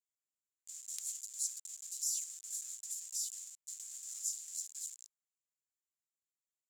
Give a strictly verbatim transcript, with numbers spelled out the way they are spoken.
profite de cette compétition pour faire défection et demander asile aux États-Unis.